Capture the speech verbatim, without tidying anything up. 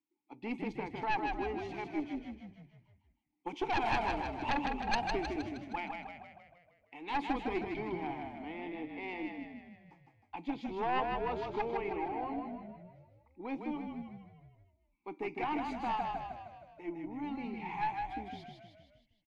A defense that travels wins championships. But you gotta have a potent offensive weapon. And that's what they do have, man. And, and I just love what's going on with them. But they gotta stop. They really have to